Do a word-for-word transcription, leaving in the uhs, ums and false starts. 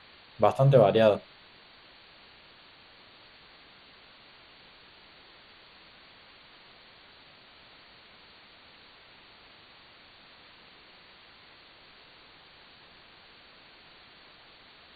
Bastante variado.